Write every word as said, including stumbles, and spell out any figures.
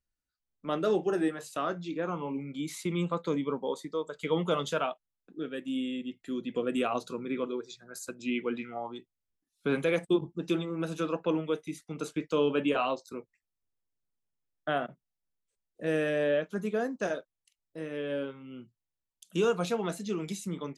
Mandavo pure dei messaggi che erano lunghissimi, fatto di proposito, perché comunque non c'era, vedi di più, tipo vedi altro, non mi ricordo come si chiamano i messaggi, quelli nuovi. Presente che tu metti un messaggio troppo lungo e ti spunta scritto vedi altro. Eh. Eh, praticamente ehm, io facevo messaggi lunghissimi con